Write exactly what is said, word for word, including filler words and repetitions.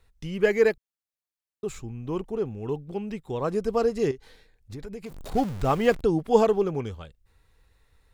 টি ব্যাগের একটা এত সুন্দর করে মোড়কবন্দী করা যেতে পারে যে, যেটা দেখে খুব দামি একটা উপহার বলে মনে হয়।